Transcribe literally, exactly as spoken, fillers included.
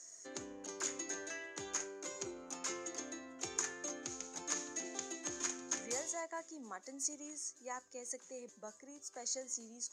real जायका की mutton series या आप कह सकते हैं बकरीद स्पेशल सीरीज